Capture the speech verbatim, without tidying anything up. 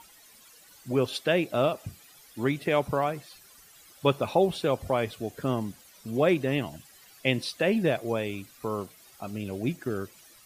will stay up retail price, but the wholesale price will come way down and stay that way for, I mean, a week or